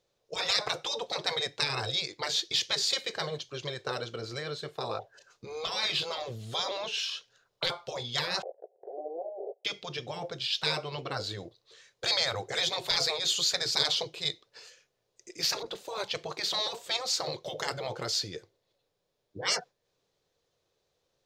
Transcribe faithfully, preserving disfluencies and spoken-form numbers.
olhar para tudo quanto é militar ali, mas especificamente para os militares brasileiros, e falar: nós não vamos apoiar tipo de golpe de Estado no Brasil. Primeiro, eles não fazem isso se eles acham que... Isso é muito forte, porque isso é uma ofensa a qualquer democracia. Né?